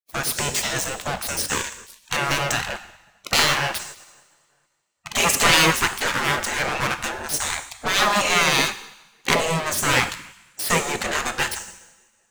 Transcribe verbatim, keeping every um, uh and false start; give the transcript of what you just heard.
for speeches and talks and stuff. And, and these guys like came around to him, and one of them was like, "Why are we here?" And he was like, "So you can have a better